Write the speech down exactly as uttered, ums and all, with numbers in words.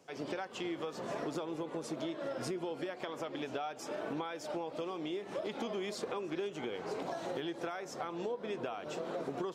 mais interativas, os alunos vão conseguir desenvolver aquelas habilidades mais com autonomia e tudo isso é um grande ganho. Ele traz a mobilidade. O